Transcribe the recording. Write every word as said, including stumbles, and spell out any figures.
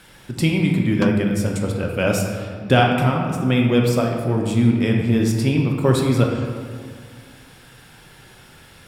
the team. You can do that again at SunTrust F S dot com. That's the main website for Jude and his team. Of course, he's a